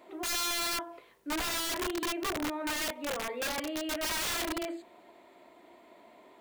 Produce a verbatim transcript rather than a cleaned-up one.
Marie, vous m'en m'aviez,